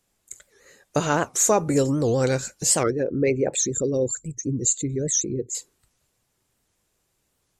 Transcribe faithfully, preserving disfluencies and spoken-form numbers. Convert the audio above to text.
We ha foarbylden noadich, sei de mediapsycholoog dy't yn de studio siet.